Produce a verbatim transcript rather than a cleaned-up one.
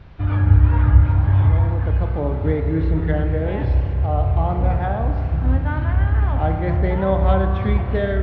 With a couple of Grey Goose and cranberries uh, on the house. Who's on the house? I guess they know how to treat their